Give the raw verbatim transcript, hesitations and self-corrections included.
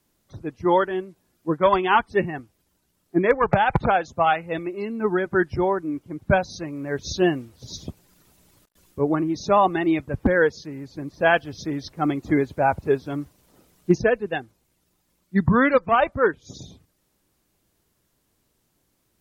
to the Jordan were going out to him, and they were baptized by him in the river Jordan, confessing their sins. But when he saw many of the Pharisees and Sadducees coming to his baptism, he said to them, "You brood of vipers!